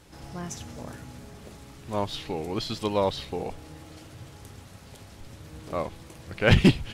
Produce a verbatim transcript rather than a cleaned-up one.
Last floor. Last floor. Well, this is the last floor. Oh, okay.